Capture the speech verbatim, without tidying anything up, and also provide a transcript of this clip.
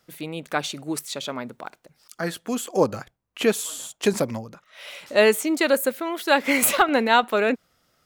finit ca și gust și așa mai departe. Ai spus Oda. Ce, ce înseamnă Oda? Sinceră să fiu, nu știu dacă înseamnă neapărat.